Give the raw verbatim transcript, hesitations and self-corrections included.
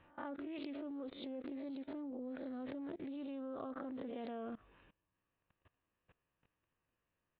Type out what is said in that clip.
I'll create different books to represent different goals, and ultimately they will all come together.